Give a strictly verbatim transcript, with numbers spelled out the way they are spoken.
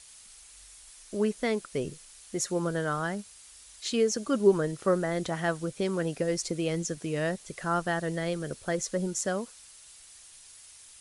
We thank thee, this woman and I. She is a good woman for a man to have with him when he goes to the ends of the earth to carve out a name and a place for himself.